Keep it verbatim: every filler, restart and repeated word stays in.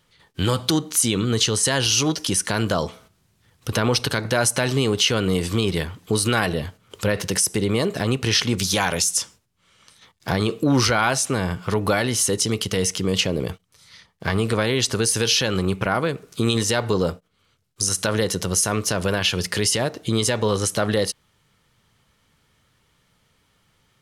Но тут, Тим, начался жуткий скандал. Потому что когда остальные ученые в мире узнали про этот эксперимент, они пришли в ярость. Они ужасно ругались с этими китайскими учеными. Они говорили, что вы совершенно неправы, и нельзя было заставлять этого самца вынашивать крысят, и нельзя было заставлять